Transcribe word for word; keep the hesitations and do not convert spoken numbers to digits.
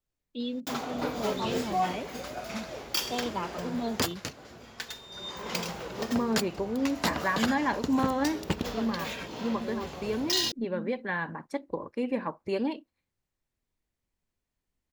Phim trong phim rồi nhiều rồi đấy. Đây bà có ước mơ gì? Ước mơ thì cũng chẳng dám nói là ước mơ ấy, nhưng mà nhưng mà tôi học tiếng ấy thì bà biết là bản chất của cái việc học tiếng ấy